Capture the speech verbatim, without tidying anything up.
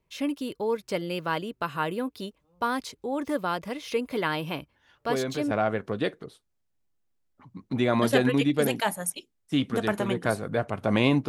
दक्षिण की ओर चलने वाली पहाड़ियों की पांच ऊर्ध्वाधर श्रृंखलाएं हैं। Puede empezar a ver proyectos. Digamos, o sea, ya es muy diferente. De casa, ¿sí? Sí, proyectos de casa, de apartamentos.